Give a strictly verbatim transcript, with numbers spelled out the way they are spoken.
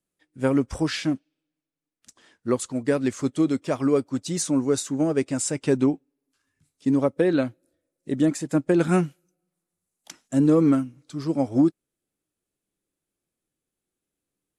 vers le prochain. Lorsqu'on regarde les photos de Carlo Acutis, on le voit souvent avec un sac à dos qui nous rappelle eh bien, que c'est un pèlerin, un homme toujours en route.